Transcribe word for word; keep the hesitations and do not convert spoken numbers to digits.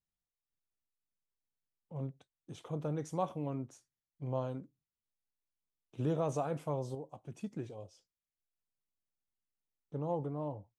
Und ich konnte da nichts machen und mein Lehrer sah einfach so appetitlich aus. Genau, genau.